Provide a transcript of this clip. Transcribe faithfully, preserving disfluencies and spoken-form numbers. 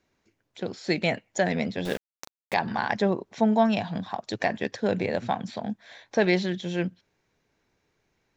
就随便在那边就是干嘛，就风光也很好，就感觉特别的放松，特别是就是